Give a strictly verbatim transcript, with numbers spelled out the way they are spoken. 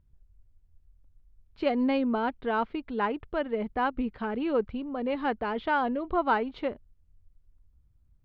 ચેન્નઈમાં traffic light પર રહેતા ભિખારીઓથી મને હતાશા અનુભવાય છે.